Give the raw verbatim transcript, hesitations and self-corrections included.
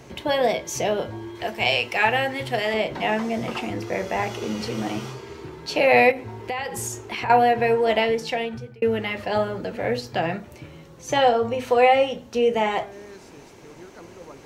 the toilet. So, okay, got on the toilet. Now I'm gonna transfer back into my chair. That's, however, what I was trying to do when I fell out the first time. So, before I do that,